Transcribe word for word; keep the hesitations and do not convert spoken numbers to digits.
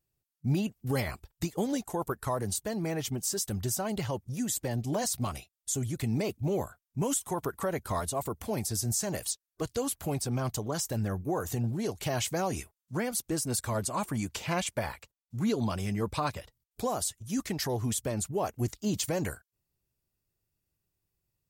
Meet Ramp, the only corporate card and spend management system designed to help you spend less money so you can make more. Most corporate credit cards offer points as incentives, but those points amount to less than their worth in real cash value. Ramp's business cards offer you cash back, real money in your pocket. Plus, you control who spends what with each vendor.